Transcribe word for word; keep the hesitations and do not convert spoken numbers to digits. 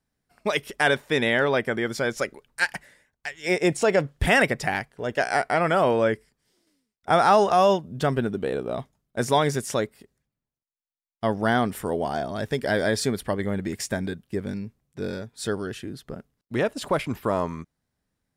like out of thin air, like on the other side. It's like I, it's like a panic attack. Like I, I don't know. Like I'll I'll jump into the beta though, as long as it's like around for a while. I think I, I assume it's probably going to be extended given the server issues. But we have this question from